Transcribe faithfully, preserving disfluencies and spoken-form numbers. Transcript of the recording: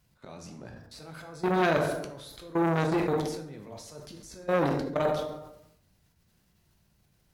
nacházíme? Se nacházíme v prostoru mezi obcemi Vlasatice, Lidbratř